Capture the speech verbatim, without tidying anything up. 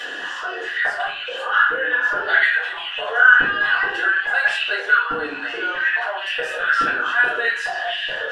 They know when the protest center happens.